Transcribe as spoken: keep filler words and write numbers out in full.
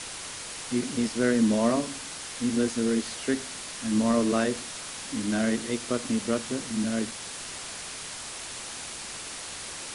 He, he's very moral. He lives a very strict and moral life. He married Ekpatni Vrata. He married